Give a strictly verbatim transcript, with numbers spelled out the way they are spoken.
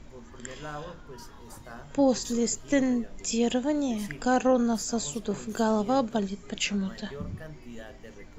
После стентирования коронных сосудов голова болит почему-то.